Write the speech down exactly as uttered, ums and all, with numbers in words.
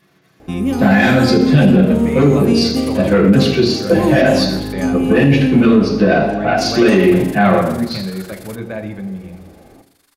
Diana's attendant, Opis, at her mistress' behest, avenged Camilla's death by slaying Aramis. Like, what did that even mean?